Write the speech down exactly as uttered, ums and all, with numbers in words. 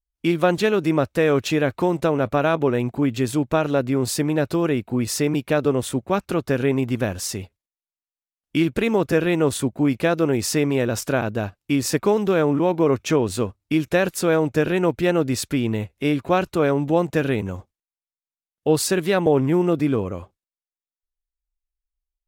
Il Vangelo di Matteo ci racconta una parabola in cui Gesù parla di un seminatore i cui semi cadono su quattro terreni diversi. Il primo terreno su cui cadono i semi è la strada, il secondo è un luogo roccioso, il terzo è un terreno pieno di spine, e il quarto è un buon terreno. Osserviamo ognuno di loro.